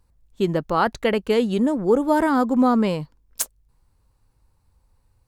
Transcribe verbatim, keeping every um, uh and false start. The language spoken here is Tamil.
இந்த பார்ட் கிடைக்க இன்னும் ஒரு வாரம் ஆகுமாமே. ப்ச்.